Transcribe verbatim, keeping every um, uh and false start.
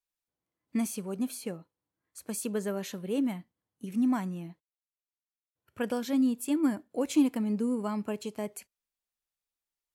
На сегодня все. Спасибо за ваше время и внимание. В продолжении темы очень рекомендую вам прочитать